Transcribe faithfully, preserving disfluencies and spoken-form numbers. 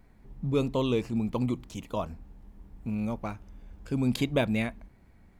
เบื้องต้นเลยคือมึงต้องหยุดคิดก่อนมึงออกปะคือมึงคิดแบบเนี้ย